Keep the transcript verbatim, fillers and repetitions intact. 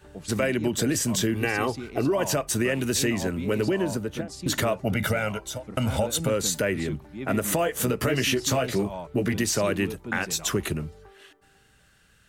It's available to listen to now and right up to the end of the season, when the winners of the Champions Cup will be crowned at Tottenham Hotspur Stadium, and the fight for the Premiership title will be decided at Twickenham.